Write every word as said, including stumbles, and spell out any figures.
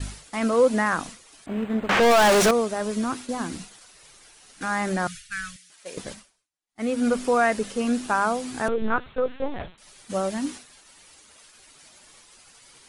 I am old now, and even before I was old I was not young. I am now foul favor, and even before I became foul I was not so fair. Well then?